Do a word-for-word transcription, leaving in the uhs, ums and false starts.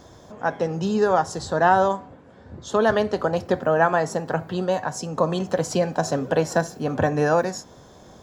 atendido, asesorado solamente con este programa de Centros PYME a cinco mil trescientas empresas y emprendedores